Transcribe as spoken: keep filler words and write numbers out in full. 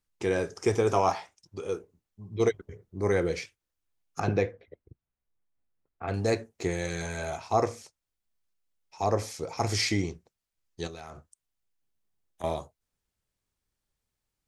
كده كده تلاتة واحد. دور دور يا باشا. عندك عندك آه، حرف حرف حرف الشين. يلا يا عم. اه.